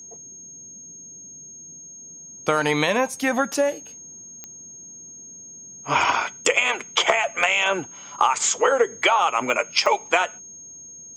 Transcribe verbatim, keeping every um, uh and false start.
Thirty minutes, give or take? Ah, damned cat, man! I swear to God I'm gonna choke that